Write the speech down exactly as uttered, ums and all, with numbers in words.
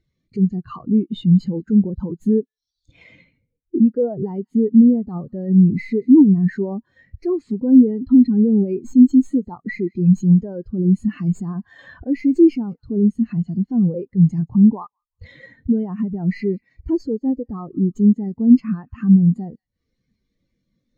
正在考虑寻求中国投资。一个来自密叶岛的女士诺亚说，政府官员通常认为星期四岛是典型的托雷斯海峡，而实际上托雷斯海峡的范围更加宽广。诺亚还表示，他所在的岛已经在观察他们在